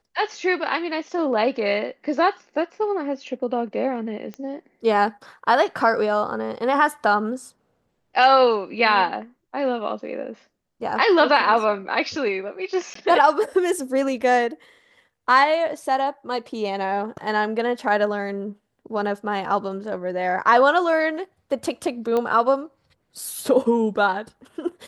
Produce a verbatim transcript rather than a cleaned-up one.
That's true, but I mean, I still like it because that's that's the one that has Triple Dog Dare on it, isn't it? Yeah, I like Cartwheel on it, and it has thumbs. Oh, Mm. yeah. I love all three of those. Yeah, I love those that songs. album. Actually, let me just That album is really good. I set up my piano, and I'm gonna try to learn one of my albums over there. I want to learn the Tick Tick Boom album so bad.